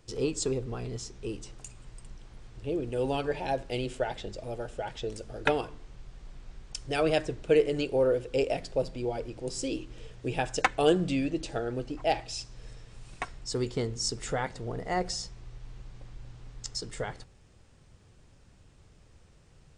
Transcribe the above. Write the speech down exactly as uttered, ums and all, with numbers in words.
eight, so we have minus eight. Okay, we no longer have any fractions. All of our fractions are gone. Now we have to put it in the order of ax plus by equals c. We have to undo the term with the x. So we can subtract one x, subtract